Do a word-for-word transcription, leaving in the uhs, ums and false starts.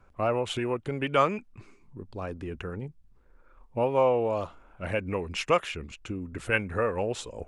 "I will see what can be done," replied the attorney, "although uh, I had no instructions to defend her also."